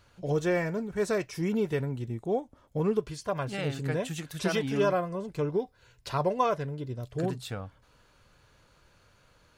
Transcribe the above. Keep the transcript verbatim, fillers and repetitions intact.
어제는 회사의 주인이 되는 길이고 오늘도 비슷한 말씀이신데 예, 그러니까 주식, 주식 투자라는 것은 결국 자본가가 되는 길이다. 돈. 그렇죠.